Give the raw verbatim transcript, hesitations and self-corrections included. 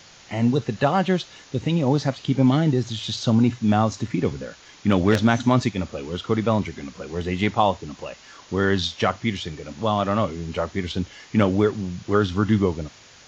And with the Dodgers, the thing you always have to keep in mind is there's just so many mouths to feed over there. You know, where's Max Muncy going to play? Where's Cody Bellinger going to play? Where's A J Pollock going to play? Where's Jock Peterson going to? Well, I don't know. Even Jock Peterson. You know, where where's Verdugo going to?